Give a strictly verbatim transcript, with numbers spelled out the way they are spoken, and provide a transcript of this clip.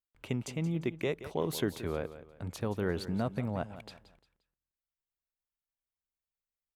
Continue to get closer to it until there is nothing left.